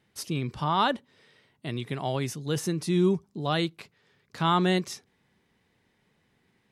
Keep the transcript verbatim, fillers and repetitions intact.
Steam Pod. And you can always listen to, like, comment,